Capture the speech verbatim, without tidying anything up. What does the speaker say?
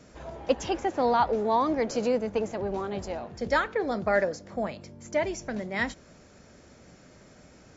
It takes us a lot longer to do the things that we want to do. To Doctor Lombardo's point, studies from the National